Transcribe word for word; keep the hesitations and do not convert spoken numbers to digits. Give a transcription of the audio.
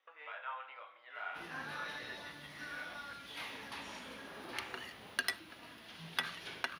Okay. But now only got me lah.